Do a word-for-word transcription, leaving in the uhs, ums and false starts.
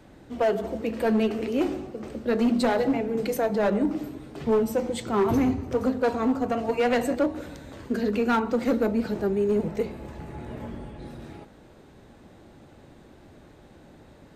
पर्व को पिक करने के लिए प्रदीप जा रहे हैं, मैं भी उनके साथ जा रही हूँ। और सब कुछ काम है तो घर का काम खत्म हो गया। वैसे तो घर के काम तो खैर कभी खत्म ही नहीं होते।